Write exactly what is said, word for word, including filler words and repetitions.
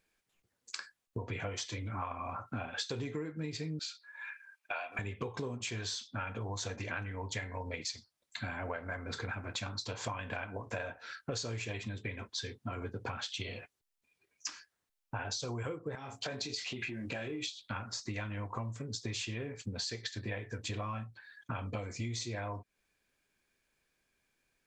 We'll be hosting our uh, study group meetings, uh, many book launches, and also the annual general meeting, uh, where members can have a chance to find out what their association has been up to over the past year. Uh, so we hope we have plenty to keep you engaged at the annual conference this year from the sixth to the eighth of July, and both U C L